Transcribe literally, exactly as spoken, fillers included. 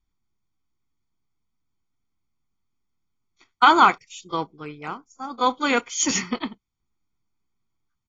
Al artık şu Doblo'yu ya. Sana Doblo yakışır.